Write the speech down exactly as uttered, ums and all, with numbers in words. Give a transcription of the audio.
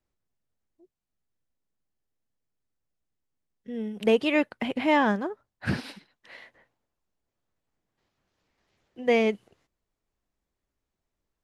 음, 내기를 해, 해야 하나? 네,